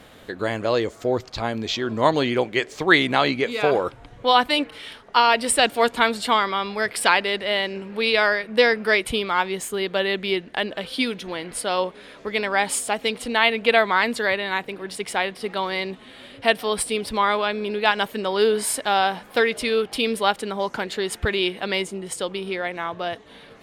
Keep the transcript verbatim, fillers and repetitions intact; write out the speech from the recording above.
At Grand Valley, a fourth time this year. Normally you don't get three, now you get yeah. four. Well, I think I uh, just said fourth time's a charm. Um, we're excited, and we are. They're a great team, obviously, but it'd be a, a, a huge win. So we're going to rest, I think, tonight and get our minds right, and I think we're just excited to go in head full of steam tomorrow. I mean, we got nothing to lose. Uh, thirty-two teams left in the whole country. It's pretty amazing to still be here right now, but